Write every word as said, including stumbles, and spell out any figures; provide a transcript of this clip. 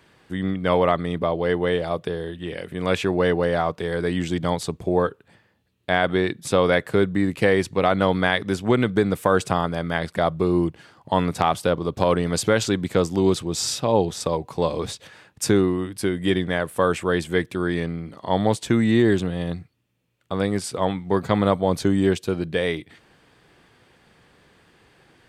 You know what I mean by way, way out there. Yeah, if, unless you're way, way out there, they usually don't support Abbott, so that could be the case. But I know Max, this wouldn't have been the first time that Max got booed on the top step of the podium, especially because Lewis was so, so close to to getting that first race victory in almost two years, man. I think it's um, we're coming up on two years to the date.